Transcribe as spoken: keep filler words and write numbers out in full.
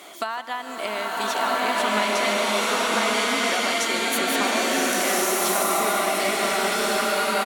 war dann, äh, wie ich auch eben schon meinte, meine Jugendarbeit hier in C V. Ich war früher selber